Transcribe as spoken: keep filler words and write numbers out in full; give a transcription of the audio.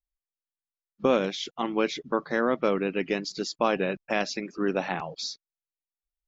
Bush, on which Becerra voted against despite it passing through the House.